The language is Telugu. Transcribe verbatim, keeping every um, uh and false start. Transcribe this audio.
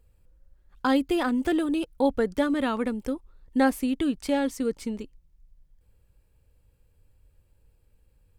అయితే అంతలోనే ఓ పెద్దామె రావడంతో నా సీటు ఇచ్చెయ్యాల్సి వచ్చింది.